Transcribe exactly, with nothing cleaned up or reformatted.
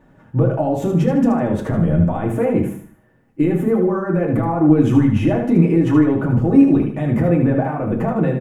But also Gentiles come in by faith. If it were that God was rejecting Israel completely and cutting them out of the covenant,